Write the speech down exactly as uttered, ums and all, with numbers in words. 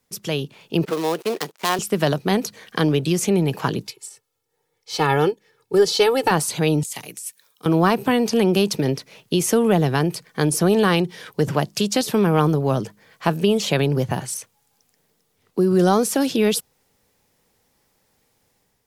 play in promoting a child's development and reducing inequalities. Sharon will share with us her insights on why parental engagement is so relevant and so in line with what teachers from around the world have been sharing with us. We will also hear